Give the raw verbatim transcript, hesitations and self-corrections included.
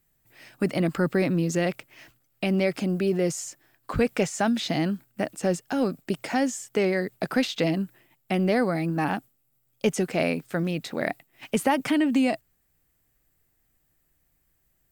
with inappropriate music. And there can be this quick assumption that says, oh, because they're a Christian and they're wearing that, it's okay for me to wear it. Is that kind of the